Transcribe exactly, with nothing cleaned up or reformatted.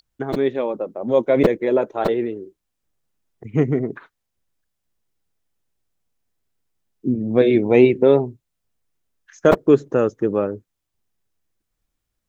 हमेशा होता था, वो कभी अकेला था ही नहीं। वही वही तो, सब कुछ था उसके पास।